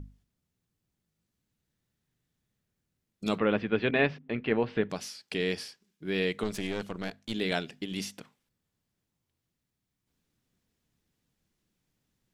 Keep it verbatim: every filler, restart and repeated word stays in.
No, pero la situación es en que vos sepas que es de conseguido de forma ilegal, ilícito.